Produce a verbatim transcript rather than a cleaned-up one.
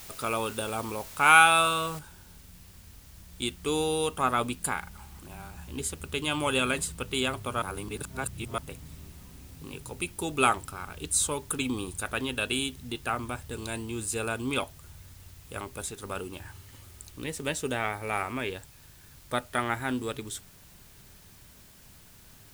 Kalau dalam lokal itu Torabika. Nah, ini sepertinya model lain seperti yang Torabika. Ini Kopiko Blanca, it's so creamy, katanya dari ditambah dengan New Zealand milk yang versi terbarunya. Ini sebenarnya sudah lama ya, pertengahan dua ribu sepuluh.